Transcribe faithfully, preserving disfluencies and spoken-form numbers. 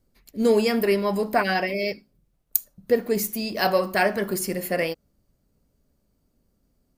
noi andremo a votare per questi, a votare per questi referendum.